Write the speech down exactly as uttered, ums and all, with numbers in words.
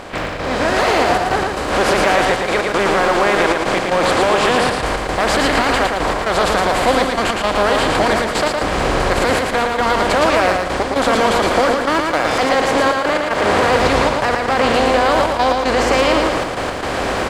Listen guys, if you can leave right away, there will be more explosions. Our city contract requires us to have a fully functional operation twenty-four seven. If Faith Family don't have a tow yard, we'll lose our most important contract. And that's not going to happen. As you, everybody you know, all do the same.